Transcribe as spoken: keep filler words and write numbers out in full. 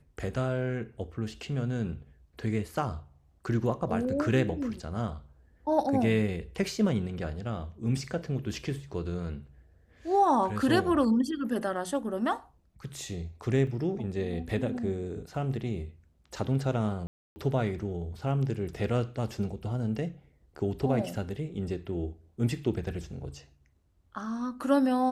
배달 어플로 시키면은 되게 싸. 그리고 아까 말했던 그랩 어플 오. 있잖아. 어, 어. 그게 택시만 있는 게 아니라 음식 같은 것도 시킬 수 있거든. 우와, 그래서 그랩으로 음식을 배달하셔, 그러면? 그치. 그랩으로 이제 배달 오. 그 사람들이 자동차랑 오토바이로 사람들을 데려다 주는 것도 하는데 그 오토바이 어. 기사들이 이제 또 음식도 배달해 주는 거지. 아, 그러면